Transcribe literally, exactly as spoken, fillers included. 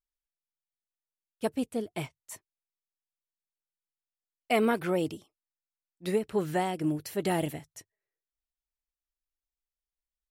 Kapitel ett. Emma Grady, du är på väg mot fördärvet.